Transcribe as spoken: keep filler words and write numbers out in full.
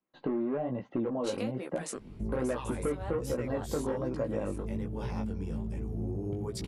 construida en estilo modernista por el arquitecto Ernesto Gómez Gallardo.